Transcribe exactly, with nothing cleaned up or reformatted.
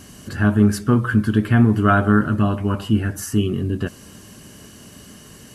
having spoken to the camel driver about what he had seen in the desert.